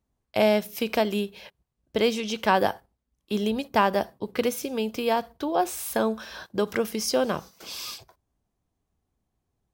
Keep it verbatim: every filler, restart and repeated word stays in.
é, fica ali prejudicada e limitada o crescimento e a atuação do profissional.